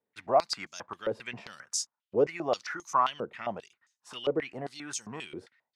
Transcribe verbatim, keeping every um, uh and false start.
is brought to you by Progressive Insurance. Whether you love true crime or comedy, celebrity interviews or news,